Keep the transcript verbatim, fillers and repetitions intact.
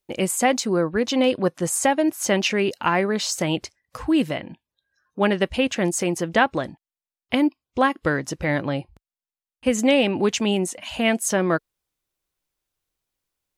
is said to originate with the seventh century Irish saint Cuivan, one of the patron saints of Dublin, and blackbirds apparently. His name, which means handsome or